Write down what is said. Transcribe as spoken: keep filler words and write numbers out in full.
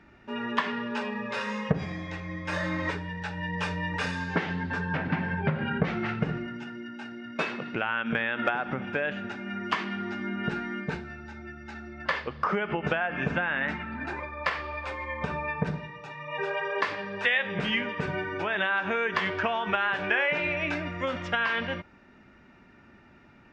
A blind man by profession, a cripple by design, deaf mute when I heard you call my name from time to time.